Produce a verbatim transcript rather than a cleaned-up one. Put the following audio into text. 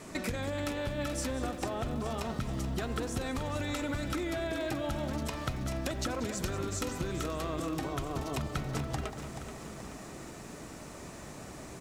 Crece la palma y antes de morir me quiero echar mis versos del alma.